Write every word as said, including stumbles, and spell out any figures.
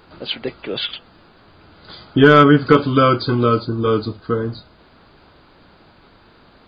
That's ridiculous. Yeah, we've got loads and loads and loads of trains.